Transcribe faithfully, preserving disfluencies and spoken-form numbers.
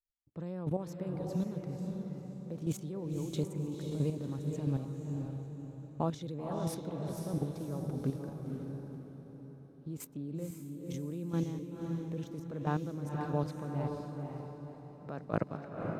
Praėjo vos penkios minutės, bet jis jau jaučiasi lyg stovėdamas scenoje, o aš ir vėl esu priversta būti jo publika. Jis tyli, žiūri į mane, pirštais parbendamas į kavos puodelį. Bar, bar, bar.